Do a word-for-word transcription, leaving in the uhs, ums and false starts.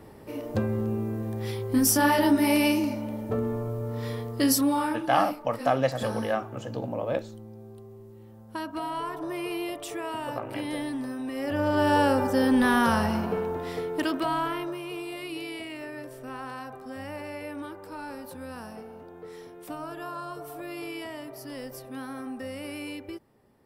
Está portal de esa seguridad, no sé tú cómo lo ves. Totalmente.